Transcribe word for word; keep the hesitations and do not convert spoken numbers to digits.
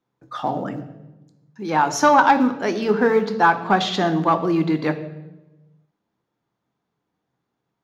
the calling. Yeah, so I'm uh, you heard that question, "What will you do differently?"